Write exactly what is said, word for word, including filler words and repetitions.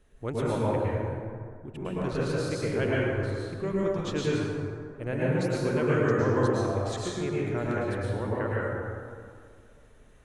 Once upon a man, which might possess a sick eyelids, he groped with the chisel, and I noticed that whenever a drawer was bought, scrutiny of the contents was more careful.